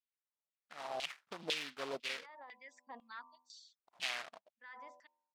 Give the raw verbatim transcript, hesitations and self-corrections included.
हाँ, नहीं गलत है। राजेश खन्ना कुछ हाँ राजेश खन्ना